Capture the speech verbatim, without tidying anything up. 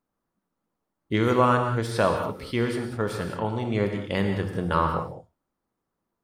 Irulan herself appears in person only near the end of the novel.